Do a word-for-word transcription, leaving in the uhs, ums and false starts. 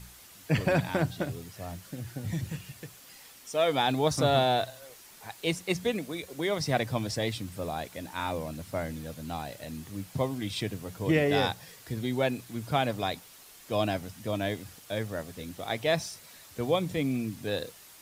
all the time. So, man, what's uh, it's it's been we we obviously had a conversation for like an hour on the phone the other night, and we probably should have recorded yeah, that because yeah. we went we've kind of like gone over gone over over everything. But I guess the one thing that